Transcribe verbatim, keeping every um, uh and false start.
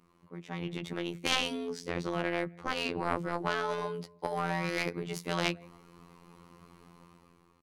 we're trying to do too many things, there's a lot on our plate, we're overwhelmed, or we just feel like